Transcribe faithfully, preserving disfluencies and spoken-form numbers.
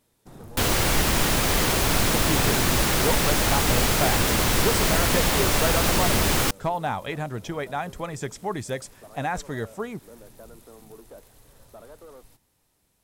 Don't let it not hold back. This America is right on the money. Call now, eight hundred, two eight nine, two six four six, and ask for your free